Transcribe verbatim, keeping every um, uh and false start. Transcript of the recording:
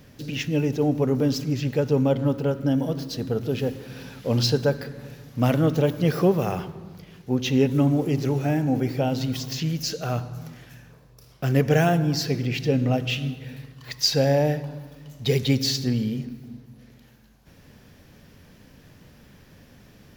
Spíš měli tomu podobenství říkat o marnotratném otci, protože on se tak marnotratně chová. Vůči jednomu i druhému vychází vstříc a, a nebrání se, když ten mladší chce dědictví.